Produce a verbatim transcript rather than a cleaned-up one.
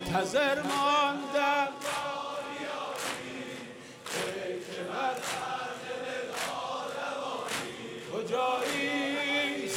منتظر ماندم کجایی